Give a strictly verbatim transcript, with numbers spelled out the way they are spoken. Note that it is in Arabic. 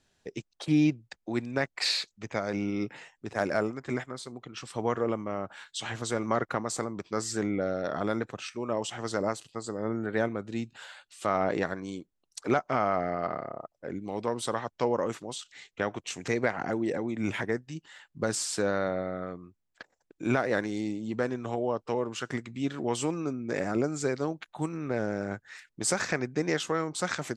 الكيد والنكش بتاع ال... بتاع الاعلانات اللي احنا مثلا ممكن نشوفها بره، لما صحيفه زي الماركا مثلا بتنزل آه، اعلان لبرشلونه، او صحيفه زي الاس بتنزل اعلان لريال مدريد. فيعني لا، آه، الموضوع بصراحه اتطور قوي في مصر. يعني ما كنتش متابع قوي قوي للحاجات دي، بس آه، لا يعني يبان ان هو اتطور بشكل كبير. واظن ان اعلان زي ده ممكن يكون آه، مسخن الدنيا شويه ومسخف